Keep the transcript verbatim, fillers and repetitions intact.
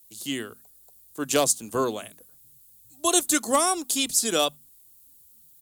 here for Justin Verlander. But if DeGrom keeps it up,